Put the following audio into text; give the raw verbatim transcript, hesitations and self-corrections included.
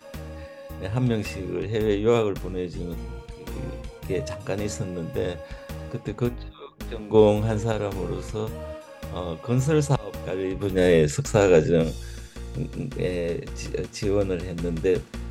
네, 한 명씩을 해외 유학을 보내주는 게 잠깐 있었는데 그때 그쪽 전공한 사람으로서 어, 건설 사업 관리 분야의 석사 과정에 지- 지원을 했는데